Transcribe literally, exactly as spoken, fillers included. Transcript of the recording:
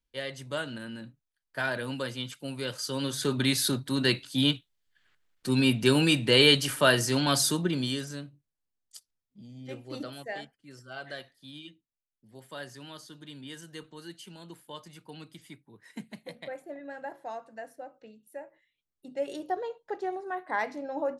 É a de banana. Caramba, a gente conversando sobre isso tudo aqui. Tu me deu uma ideia de fazer uma sobremesa e De eu vou dar uma pizza. pesquisada aqui. Vou fazer uma sobremesa, depois eu te mando foto de como que ficou. Depois você me manda a foto da sua pizza. E, de- e também podíamos marcar de ir num